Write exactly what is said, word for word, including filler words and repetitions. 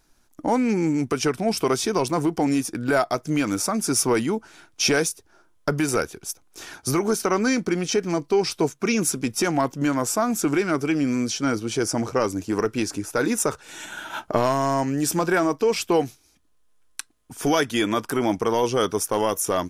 Он подчеркнул, что Россия должна выполнить для отмены санкций свою часть обязательств. С другой стороны, примечательно то, что в принципе тема отмена санкций время от времени начинает звучать в самых разных европейских столицах, э, несмотря на то, что флаги над Крымом продолжают оставаться